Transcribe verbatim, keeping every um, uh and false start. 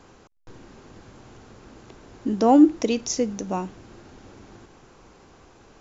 дом тридцать два